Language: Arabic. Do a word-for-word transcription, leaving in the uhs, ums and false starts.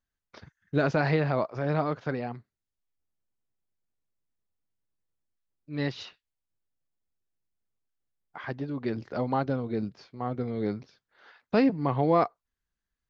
لا سهلها بقى، سهلها اكتر يا عم. ماشي. حديد وجلد او معدن وجلد، معدن وجلد. طيب ما هو